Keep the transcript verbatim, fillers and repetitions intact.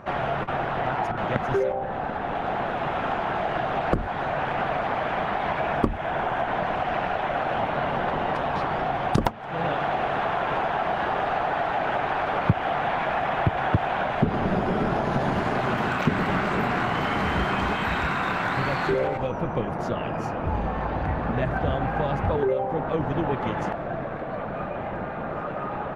Jetzt ist er. Over for both sides. Left arm fast bowler from over the wicket.